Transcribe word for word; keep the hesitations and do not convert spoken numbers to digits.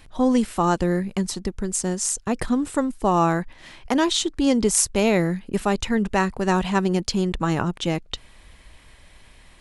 "Holy Father," answered the princess, "I come from far, and I should be in despair if I turned back without having attained my object."